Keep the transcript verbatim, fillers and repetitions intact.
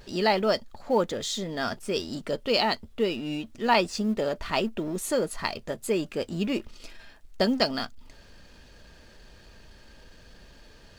依赖论，或者是呢这一个对岸对于赖清德台独色彩的这个疑虑等等呢。